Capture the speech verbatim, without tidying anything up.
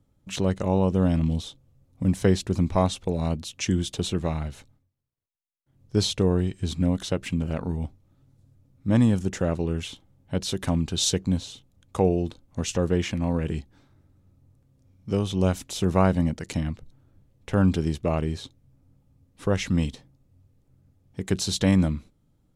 which, like all other animals, when faced with impossible odds, choose to survive. This story is no exception to that rule. Many of the travelers had succumbed to sickness, cold, or starvation already. Those left surviving at the camp turned to these bodies. Fresh meat. It could sustain them,